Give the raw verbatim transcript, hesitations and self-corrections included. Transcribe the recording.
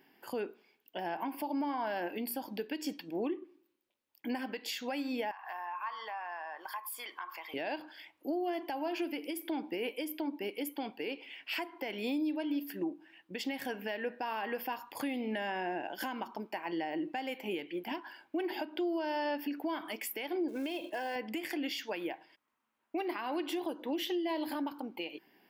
creux euh, en formant euh, une sorte de petite boule. نهبط شوية على الغسيل inférieur وتوا je vais estomper estomper estomper حتى لين يولي فلو باش ناخذ لو با لو فار برون غامق نتاع الباليت هي بيدها ونحطوه في الكوان اكسترن مي داخل شوية ونعاود جو رتوش الغامق نتاعي.